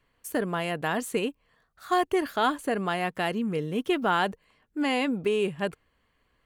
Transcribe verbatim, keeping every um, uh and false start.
سرمایہ دار سے خاطر خواہ سرمایہ کاری ملنے کے بعد میں بے حد